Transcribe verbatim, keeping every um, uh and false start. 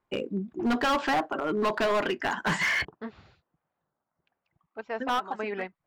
eh, no quedó fea, pero no quedó rica. Pues ya estaba comible.